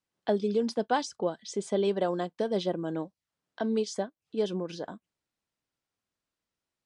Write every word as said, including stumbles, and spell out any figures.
El dilluns de Pasqua s'hi celebra un acte de germanor, amb missa i esmorzar.